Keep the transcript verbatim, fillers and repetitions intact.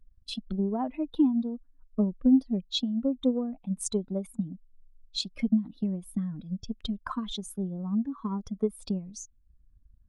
She blew out her candle, opened her chamber door, and stood listening. She could not hear a sound, and tiptoed cautiously along the hall to the stairs.